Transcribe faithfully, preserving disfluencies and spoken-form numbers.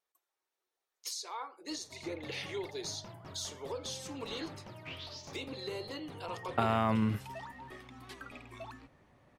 Tesɛa d azedgan leḥyuḍ-is sebɣen s tumlilt d imellalen raqaben.